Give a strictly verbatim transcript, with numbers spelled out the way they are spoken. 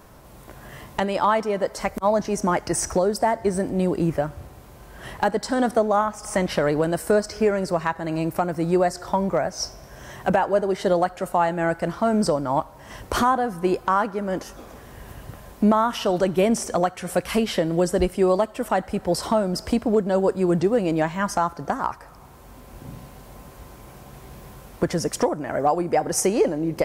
And the idea that technologies might disclose that isn't new either. At the turn of the last century, when the first hearings were happening in front of the U S Congress about whether we should electrify American homes or not, part of the argument marshaled against electrification was that if you electrified people's homes, people would know what you were doing in your house after dark. Which is extraordinary, right? Well, you'd be able to see in and you'd get